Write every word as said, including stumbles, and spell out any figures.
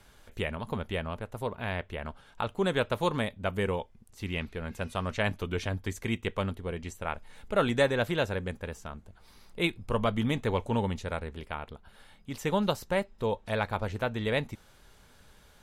Pieno, ma come pieno? La piattaforma è pieno. Alcune piattaforme davvero si riempiono, nel senso hanno cento duecento iscritti e poi non ti puoi registrare. Però l'idea della fila sarebbe interessante e probabilmente qualcuno comincerà a replicarla. Il secondo aspetto è la capacità degli eventi.